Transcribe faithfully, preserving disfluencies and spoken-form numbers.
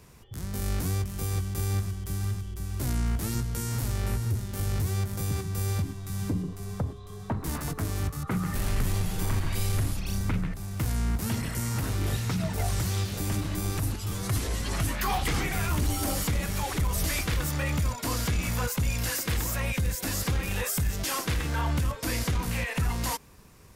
Needless to say, this this playlist is jumping, I'm jumping.